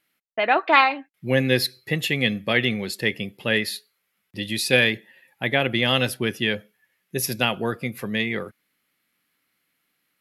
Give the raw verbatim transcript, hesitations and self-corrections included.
said, okay. When this pinching and biting was taking place, did you say, I got to be honest with you, this is not working for me? Or